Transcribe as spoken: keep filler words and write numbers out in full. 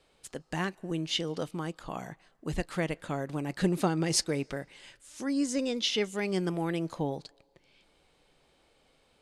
the back windshield of my car with a credit card when I couldn't find my scraper, freezing and shivering in the morning cold.